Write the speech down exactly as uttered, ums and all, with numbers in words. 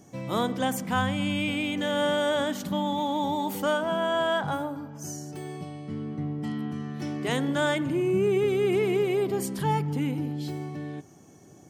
Und lass keine Strophe aus, denn dein Lied, es trägt dich